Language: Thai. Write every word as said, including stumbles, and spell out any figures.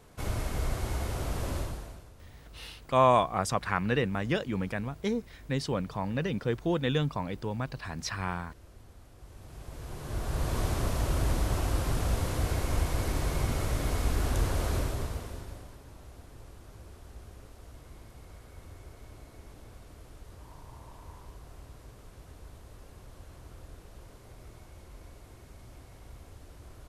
ก็สอบถามณเด่นมาเยอะอยู่เหมือนกันว่าเอ๊ะในส่วนของณเด่นเคยพูดในเรื่องของไอ้ตัวมาตรฐานชา